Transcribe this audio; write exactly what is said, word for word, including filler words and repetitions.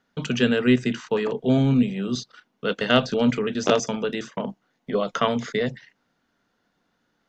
to generate it for your own use, but perhaps you want to register somebody from your account here.